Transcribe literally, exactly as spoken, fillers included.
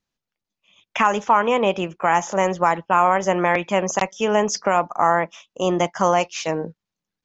California native grasslands, wildflowers, and maritime succulent scrub are in the collection.